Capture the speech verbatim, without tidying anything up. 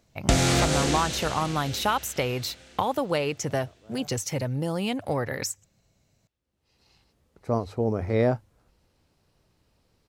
From the launch your online shop stage, all the way to the we just hit a million orders. Transformer here.